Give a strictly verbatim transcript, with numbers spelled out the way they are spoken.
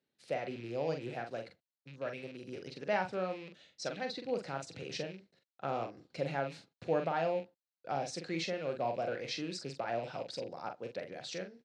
fatty meal and you have like running immediately to the bathroom. Sometimes people with constipation um, can have poor bile uh, secretion or gallbladder issues because bile helps a lot with digestion.